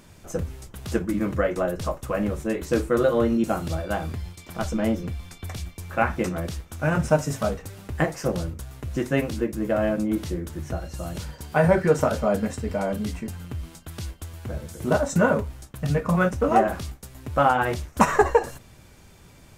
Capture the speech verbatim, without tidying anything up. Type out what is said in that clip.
to, to even break like the top twenty or thirty. So for a little indie band like them, that's amazing. Cracking, right? I am satisfied. Excellent. Do you think the, the guy on YouTube is satisfied? I hope you're satisfied, Mister Guy on YouTube. Let us know in the comments below. Yeah. Bye.